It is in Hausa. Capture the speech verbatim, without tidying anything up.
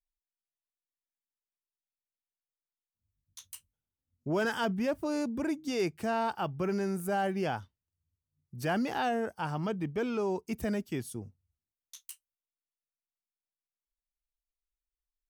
Wane abu ya fi burge ka a birnin Zaria? Jami'ar Ahmadu Bello ita nake so.